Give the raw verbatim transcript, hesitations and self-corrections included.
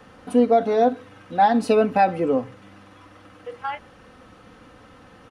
we got here nine seven five zero.